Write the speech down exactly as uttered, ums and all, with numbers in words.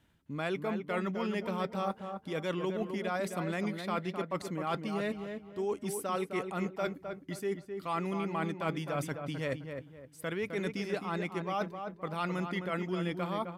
Malcolm Turnbull ने कहा था कि अगर लोगों की राय समलैंगिक शादी के पक्ष में आती है तो इस साल के अंत तक इसे कानूनी मान्यता दी जा सकती है। सर्वे के नतीजे आने के बाद प्रधानमंत्री टर्नबुल ने कहा